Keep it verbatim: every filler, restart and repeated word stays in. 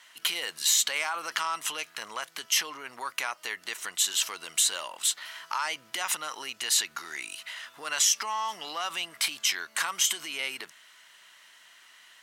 Kids, stay out of the conflict and let the children work out their differences for themselves. I definitely disagree. When a strong, loving teacher comes to the aid of